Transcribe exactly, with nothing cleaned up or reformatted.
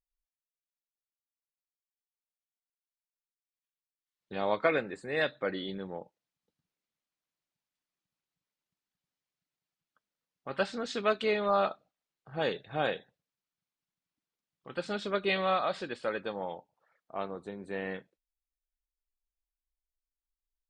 いや、わかるんですね、やっぱり犬も。私の柴犬は、はい、はい。私の柴犬は足でされても、あの、全然